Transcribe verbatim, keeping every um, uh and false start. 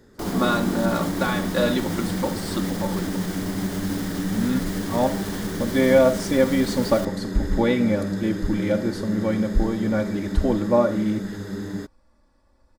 Men uh, nej, Liverpools plats superfavorit. Mm, ja, och det ser vi ju som sagt också på poängen. Liverpool leder, som vi var inne på. United ligger tolva i